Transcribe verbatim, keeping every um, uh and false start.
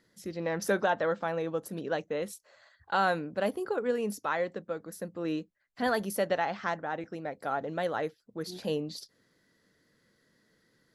I'm so glad that we're finally able to meet like this. Um, but I think what really inspired the book was simply kind of like you said, that I had radically met God and my life was changed.